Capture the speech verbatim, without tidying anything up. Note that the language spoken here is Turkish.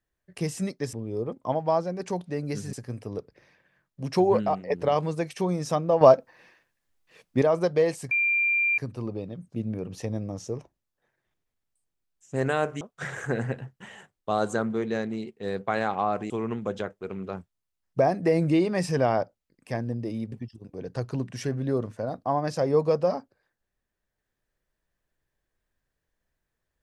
Kesinlikle buluyorum ama bazen de çok Hı dengesiz, hı. sıkıntılı. Bu çoğu a Hımm. etrafımızdaki çoğu insanda var. Biraz da bel sıkıntılı benim. Bilmiyorum senin nasıl? Fena değil. Bazen böyle, hani, eee, bayağı ağrıyor. Sorunum bacaklarımda. Ben dengeyi mesela kendimde iyi bir böyle takılıp düşebiliyorum falan ama mesela yogada